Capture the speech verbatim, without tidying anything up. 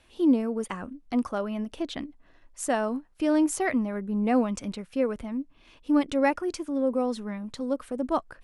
he knew was out and Chloe in the kitchen. So, feeling certain there would be no one to interfere with him, he went directly to the little girl's room to look for the book.